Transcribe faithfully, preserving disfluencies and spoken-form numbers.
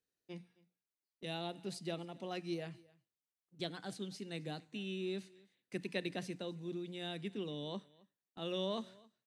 Ya terus jangan apa lagi ya. Jangan asumsi negatif ketika dikasih tahu gurunya gitu loh. Halo,